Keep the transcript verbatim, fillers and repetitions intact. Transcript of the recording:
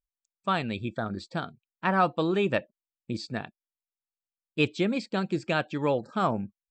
Finally he found his tongue. "I don't believe it," he snapped. "If Jimmy Skunk has got your old home